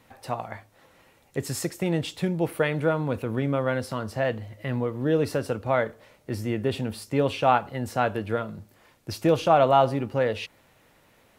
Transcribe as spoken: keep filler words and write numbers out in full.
Tar. It's a sixteen inch tunable frame drum with a Rema Renaissance head, and what really sets it apart is the addition of steel shot inside the drum. The steel shot allows you to play a